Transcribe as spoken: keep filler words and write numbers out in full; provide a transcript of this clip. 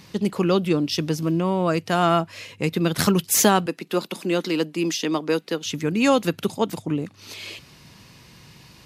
את ניקולודיון, שבזמנו הייתה, הייתי אומרת, חלוצה בפיתוח תוכניות לילדים שהן הרבה יותר שוויוניות ופתוחות וכו'.